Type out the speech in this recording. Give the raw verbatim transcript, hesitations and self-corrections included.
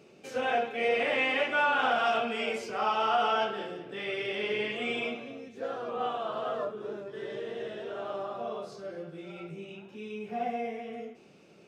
सकेगा मिसाल तेरी जवाब तेरा सभी की है